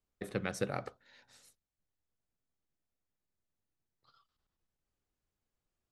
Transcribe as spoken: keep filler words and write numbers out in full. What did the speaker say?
to mess it up.